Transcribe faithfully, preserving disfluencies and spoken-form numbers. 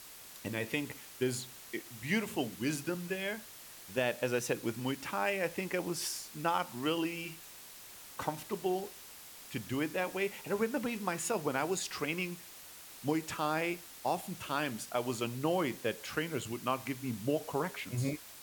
And I think there's beautiful wisdom there that, as I said, with Muay Thai, I think I was not really comfortable to do it that way. And I remember even myself, when I was training Muay Thai, oftentimes I was annoyed that trainers would not give me more corrections. Mm-hmm.